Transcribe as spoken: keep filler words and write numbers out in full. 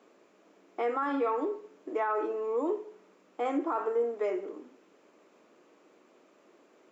Emma Yong, Liao Yingru, and Pavlin Belu.